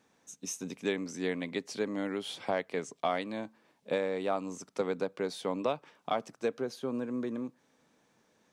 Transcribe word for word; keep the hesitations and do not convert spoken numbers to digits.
istediklerimizi yerine getiremiyoruz. Herkes aynı e, yalnızlıkta ve depresyonda. Artık depresyonlarım benim